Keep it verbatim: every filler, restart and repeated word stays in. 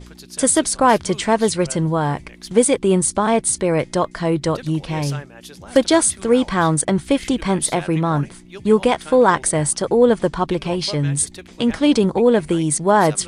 To subscribe to Trevor's written work, visit the inspired spirit dot co dot U K. For just three pounds fifty every month, you'll get full access to all of the publications, including all of these words